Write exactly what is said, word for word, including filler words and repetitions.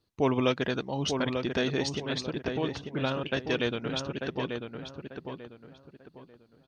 poolvõlakirjade mahust märgiti täis Eesti investorite poolt, ülejäänud Läti ja Leedu investorite poolt.